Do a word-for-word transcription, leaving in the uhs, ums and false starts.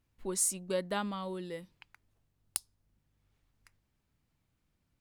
ƒo si gbe damawo le.